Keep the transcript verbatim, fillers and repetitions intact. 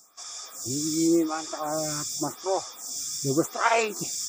Ini mantap, Mas Bro. Double strike.